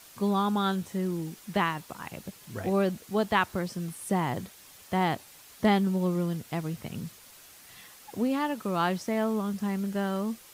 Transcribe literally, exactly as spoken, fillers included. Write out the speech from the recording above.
glom onto that vibe right. or what that person said that then will ruin everything. We had a garage sale a long time ago